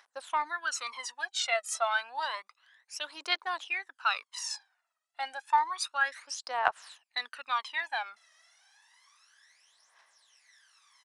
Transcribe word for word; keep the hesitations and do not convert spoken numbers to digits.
The farmer was in his woodshed sawing wood, so he did not hear the pipes. And the farmer's wife was deaf and could not hear them.